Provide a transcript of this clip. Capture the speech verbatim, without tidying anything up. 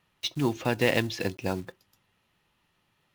Ufer der Ems entlang.